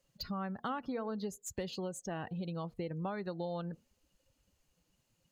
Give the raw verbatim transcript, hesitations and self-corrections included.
time archaeologist specialist uh, heading off there to mow the lawn.